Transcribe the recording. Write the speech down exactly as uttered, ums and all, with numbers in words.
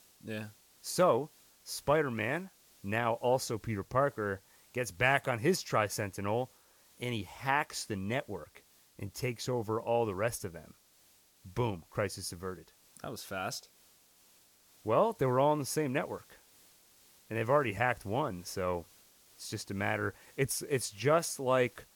Yeah. So, Spider-Man, now also Peter Parker, gets back on his Tri-Sentinel, and he hacks the network and takes over all the rest of them. Boom, crisis averted. That was fast. Well, they were all on the same network. And they've already hacked one, so it's just a matter... It's it's just like